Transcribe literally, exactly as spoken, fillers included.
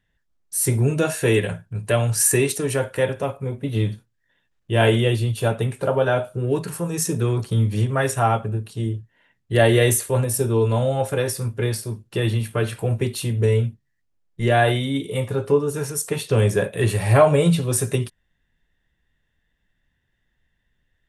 Segunda-feira. Então, sexta eu já quero estar com o meu pedido. E aí a gente já tem que trabalhar com outro fornecedor que envie mais rápido, que e aí esse fornecedor não oferece um preço que a gente pode competir bem. E aí entra todas essas questões. É, é, realmente você tem